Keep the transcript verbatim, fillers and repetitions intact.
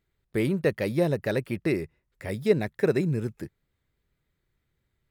பெயிண்ட்ட கையால கலக்கிட்டு கைய நக்குறதை நிறுத்து.